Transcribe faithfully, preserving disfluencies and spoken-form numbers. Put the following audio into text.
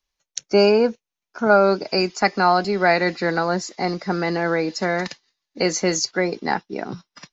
Dave Krogh, a technology writer, journalist and commentator, is his great-nephew.